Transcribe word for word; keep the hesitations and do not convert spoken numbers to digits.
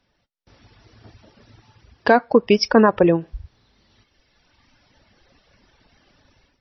Как купить коноплю?